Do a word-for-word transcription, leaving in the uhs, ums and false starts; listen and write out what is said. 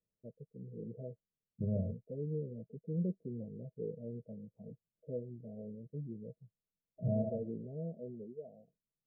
là cái kinh nghiệm thôi. Yeah. Cái là cái kiến thức chuyên ngành đó thì em cần phải thêm vào những cái gì nữa không? À. Bởi vì nó em nghĩ là